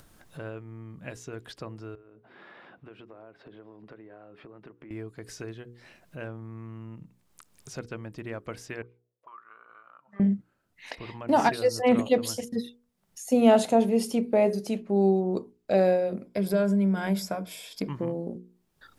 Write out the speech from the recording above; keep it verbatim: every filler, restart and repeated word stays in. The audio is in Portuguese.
Um, essa questão de, de ajudar, seja voluntariado, filantropia, o que é que seja, um, certamente iria aparecer por, uh, por uma Não, às vezes nem porque é preciso. Sim, acho que às vezes tipo, é do tipo uh, ajudar os animais, sabes? Tipo, uhum.